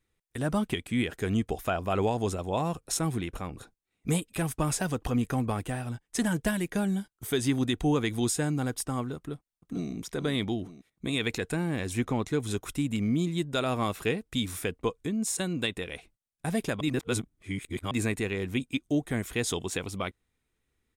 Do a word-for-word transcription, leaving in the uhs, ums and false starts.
La Banque Q est reconnue pour faire valoir vos avoirs sans vous les prendre. Mais quand vous pensez à votre premier compte bancaire, tu sais, dans le temps à l'école, là, vous faisiez vos dépôts avec vos scènes dans la petite enveloppe. Là. Hum, c'était bien beau. Mais avec le temps, ce vieux compte-là vous a coûté des milliers de dollars en frais, puis vous ne faites pas une scène d'intérêt. Avec la banque, des intérêts élevés et aucun frais sur vos services bancaires.